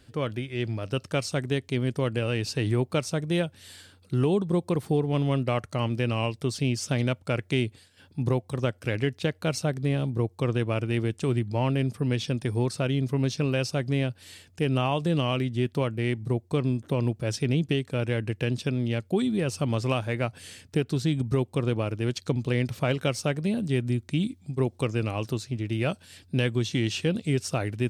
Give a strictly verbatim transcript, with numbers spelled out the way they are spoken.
ਤੁਹਾਡੀ ਇਹ ਮਦਦ ਕਰ ਸਕਦੇ ਆ, ਕਿਵੇਂ ਤੁਹਾਡਾ ਇਹ ਸਹਿਯੋਗ ਕਰ ਸਕਦੇ ਆ। Load broker four one one dot com ਦੇ ਨਾਲ ਤੁਸੀਂ ਸਾਈਨ ਅਪ ਕਰਕੇ ਬ੍ਰੋਕਰ ਦਾ ਕ੍ਰੈਡਿਟ ਚੈੱਕ ਕਰ ਸਕਦੇ ਹਾਂ, ਬ੍ਰੋਕਰ ਦੇ ਬਾਰੇ ਦੇ ਵਿੱਚ ਉਹਦੀ ਬੌਂਡ ਇਨਫੋਰਮੇਸ਼ਨ ਅਤੇ ਹੋਰ ਸਾਰੀ ਇਨਫੋਰਮੇਸ਼ਨ ਲੈ ਸਕਦੇ ਹਾਂ। ਅਤੇ ਨਾਲ ਦੇ ਨਾਲ ਹੀ ਜੇ ਤੁਹਾਡੇ ਬ੍ਰੋਕਰ ਤੁਹਾਨੂੰ ਪੈਸੇ ਨਹੀਂ ਪੇ ਕਰ ਰਿਹਾ, ਡਿਟੈਂਸ਼ਨ ਜਾਂ ਕੋਈ ਵੀ ਐਸਾ ਮਸਲਾ ਹੈਗਾ, ਅਤੇ ਤੁਸੀਂ ਬ੍ਰੋਕਰ ਦੇ ਬਾਰੇ ਦੇ ਵਿੱਚ ਕੰਪਲੇਂਟ ਫਾਈਲ ਕਰ ਸਕਦੇ ਹਾਂ, ਜਿਹਦੀ ਕਿ ਬ੍ਰੋਕਰ ਦੇ ਨਾਲ ਤੁਸੀਂ ਜਿਹੜੀ ਆ ਨੈਗੋਸ਼ੀਏਸ਼ਨ ਇਸ ਸਾਈਡ ਦੇ